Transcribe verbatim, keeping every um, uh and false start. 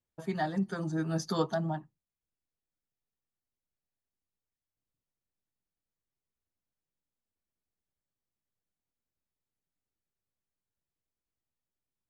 al final, entonces no estuvo tan mal.